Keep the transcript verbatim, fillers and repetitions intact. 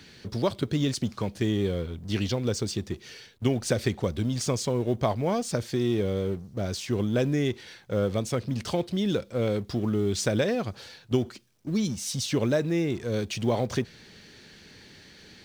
pouvoir te payer le SMIC quand tu es euh, dirigeant de la société. Donc, ça fait quoi ? deux mille cinq cents euros par mois. Ça fait, euh, bah, sur l'année, euh, vingt-cinq mille, trente mille euh, pour le salaire. Donc, oui, si sur l'année, euh, tu dois rentrer